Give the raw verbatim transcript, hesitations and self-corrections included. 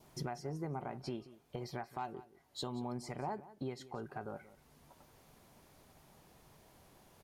Les bases de Marratxí, Es Rafal, Son Montserrat i Escolcador.